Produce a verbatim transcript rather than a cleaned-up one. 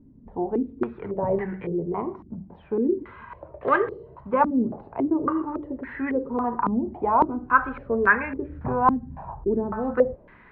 So richtig in deinem Element. Das ist schön. Und der Mut. Also ungute Gefühle kommen auf, ja, was hat dich schon lange gestört oder wo bist